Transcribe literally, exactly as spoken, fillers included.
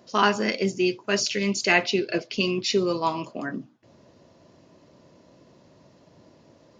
Plaza is the equestrian statue of King Chulalongkorn.